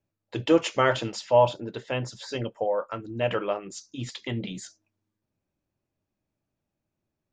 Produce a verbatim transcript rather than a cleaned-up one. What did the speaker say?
The Dutch Martins fought in the defence of Singapore and the Netherlands East Indies.